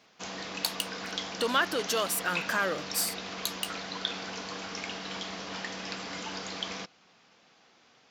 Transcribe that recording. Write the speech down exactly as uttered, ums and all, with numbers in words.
tomato juice and carrot.